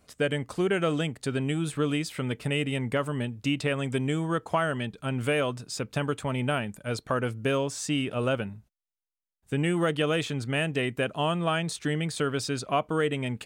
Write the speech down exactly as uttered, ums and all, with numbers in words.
that included a link to the news release from the Canadian government detailing the new requirement unveiled September twenty-ninth as part of Bill C eleven. The new regulations mandate that online streaming services operating in